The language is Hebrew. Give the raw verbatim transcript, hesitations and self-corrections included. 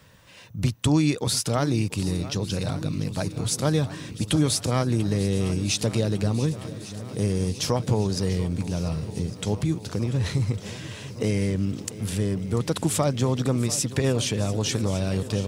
ביטוי אוסטרלי, כי לג'ורג' היה גם בית באוסטרליה, ביטוי אוסטרלי להשתגע לגמרי. טרופו זה בגלל הטרופיות כנראה. ובאותה תקופה ג'ורג' גם סיפר שהראש שלו היה יותר